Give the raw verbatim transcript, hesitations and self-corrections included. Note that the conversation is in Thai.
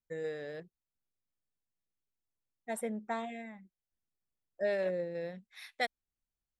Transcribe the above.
เออพาเซนต้าเออ